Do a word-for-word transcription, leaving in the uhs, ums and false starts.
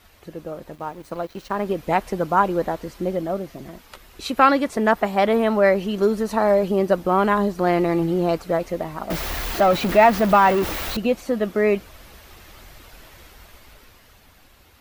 to the door with the body. So, like, she's trying to get back to the body without this nigga noticing her. She finally gets enough ahead of him where he loses her. He ends up blowing out his lantern and he heads back to the house. So she grabs the body. She gets to the bridge.